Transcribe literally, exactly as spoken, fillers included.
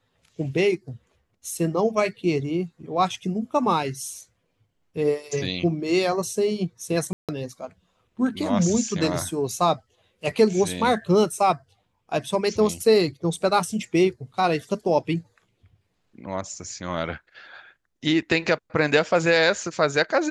com bacon, você não vai querer, eu acho que nunca mais, é, comer ela sem, sem essa maionese, cara. Porque Nossa é muito senhora. delicioso, sabe? É aquele gosto Sim. marcante, sabe? Aí, principalmente, tem uns, tem uns pedacinhos de bacon. Cara, aí fica top, hein? Nossa senhora. E tem que aprender a fazer essa, fazer a caseira